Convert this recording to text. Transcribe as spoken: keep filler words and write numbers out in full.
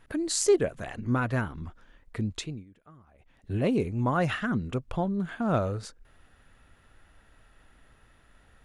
Consider then, madame, continued I, laying my hand upon hers,